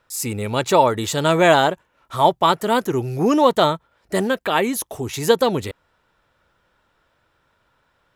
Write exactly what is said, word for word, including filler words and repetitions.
सिनेमाच्या ऑडिशना वेळार हांव पात्रांत रंगून वतां तेन्ना काळीज खोशी जाता म्हजें.